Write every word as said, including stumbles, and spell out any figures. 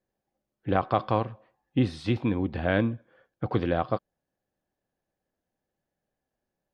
Lɛeqqaqqer, i zzit n udhan akked lɛeqqaqqer.